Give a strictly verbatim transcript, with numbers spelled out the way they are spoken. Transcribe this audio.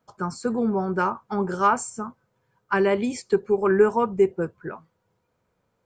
un second mandat en grâce à la Liste pour l'Europe des peuples.